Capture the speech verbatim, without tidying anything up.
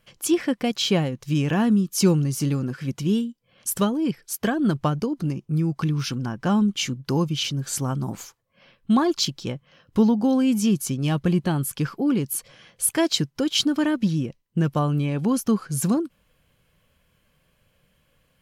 тихо качают веерами темно-зеленых ветвей, стволы их странно подобны неуклюжим ногам чудовищных слонов. Мальчики, полуголые дети неаполитанских улиц, скачут точно воробьи, наполняя воздух звон